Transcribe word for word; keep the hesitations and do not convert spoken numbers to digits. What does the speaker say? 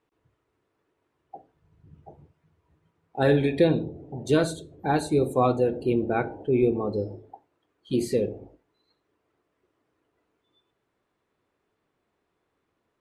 "I will return just as your father came back to your mother," he said.